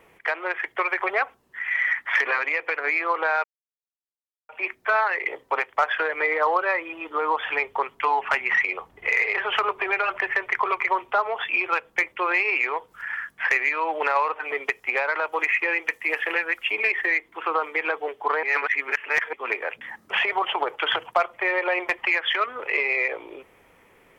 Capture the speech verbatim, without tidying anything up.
en el sector de Coñap. Se le habría perdido la pista eh, por espacio de media hora y luego se le encontró fallecido. Eh, esos son los primeros antecedentes con los que contamos, y respecto de ello se dio una orden de investigar a la Policía de Investigaciones de Chile y se dispuso también la concurrencia de legal. Sí, por supuesto, eso es parte de la investigación. Eh,